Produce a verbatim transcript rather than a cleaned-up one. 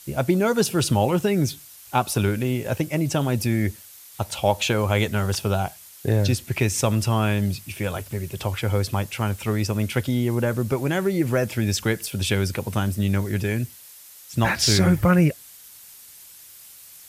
I'd be nervous for smaller things. Absolutely. I think anytime I do a talk show, I get nervous for that. Yeah. Just because sometimes you feel like maybe the talk show host might try to throw you something tricky or whatever. But whenever you've read through the scripts for the shows a couple of times and you know what you're doing, it's not That's too... so funny.